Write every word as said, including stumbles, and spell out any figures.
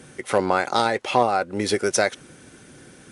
from my iPod, music that's actually